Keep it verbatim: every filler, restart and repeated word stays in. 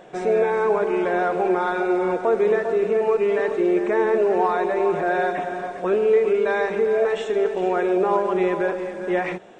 ما ولاهم عن قبلتهم التي كانوا عليها قل لله المشرق والمغرب